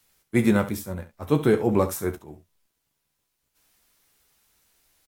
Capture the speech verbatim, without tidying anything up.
vidie napísané. A toto je oblak svedkov.